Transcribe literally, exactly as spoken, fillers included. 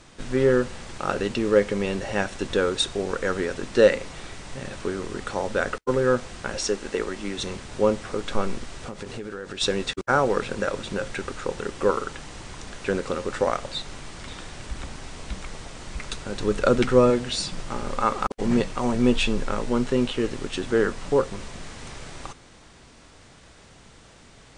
severe, uh, they do recommend half the dose or every other day. And if we recall back earlier, I said that they were using one proton pump inhibitor every seventy-two hours, and that was enough to control their GERD during the clinical trials. Uh, with other drugs, uh, I, I will only mention uh, one thing here, that, which is very important.